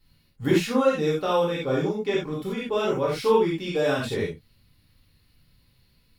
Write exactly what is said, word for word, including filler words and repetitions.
વિષ્ણુએ દેવતાઓને કહ્યું કે પૃથ્વી પર વર્ષો વીતી ગયાં છે.